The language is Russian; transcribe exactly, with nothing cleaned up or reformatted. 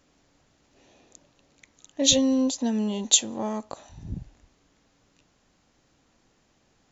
женись на мне чувак